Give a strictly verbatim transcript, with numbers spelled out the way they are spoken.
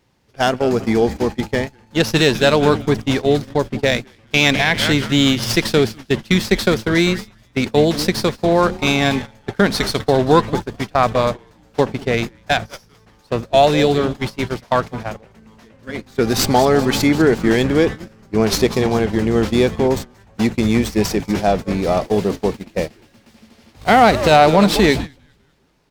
compatible with the old four P K? Yes, it is. That'll work with the old four P K. And actually, the six oh, the two six oh threes, the old six oh four, and the current six oh four work with the Futaba four P K S. So all the older receivers are compatible. Great. So the smaller receiver, if you're into it, you want to stick it in one of your newer vehicles, you can use this if you have the uh, older four P K. All right. Uh, I want to show you